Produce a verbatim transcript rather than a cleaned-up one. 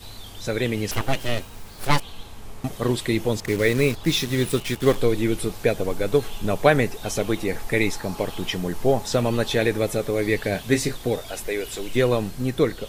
Со времени русско-японской войны тысяча девятьсот четвёртого — девятьсот пятого годов на память о событиях в корейском порту Чемульпо в самом начале двадцатого века до сих пор остается уделом не только